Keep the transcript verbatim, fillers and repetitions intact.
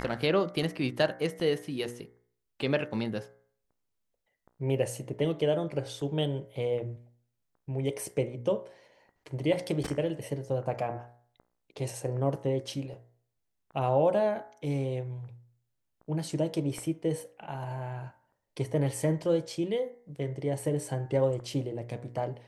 extranjero, tienes que visitar este, este y este. ¿Qué me recomiendas? Mira, si te tengo que dar un resumen eh, muy expedito, tendrías que visitar el desierto de Atacama, que es el norte de Chile. Ahora, em, una ciudad que visites a- que está en el centro de Chile vendría a ser Santiago de Chile, la capital.